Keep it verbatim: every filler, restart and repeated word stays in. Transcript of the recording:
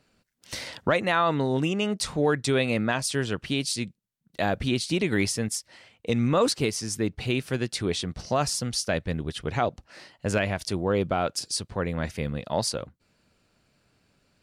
Right now, I'm leaning toward doing a master's or PhD uh, PhD degree, since in most cases they'd pay for the tuition plus some stipend, which would help, as I have to worry about supporting my family also.